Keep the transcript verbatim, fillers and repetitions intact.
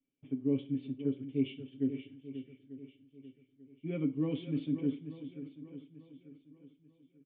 a gross misinterpretation of Scripture. You have a gross misinterpretation.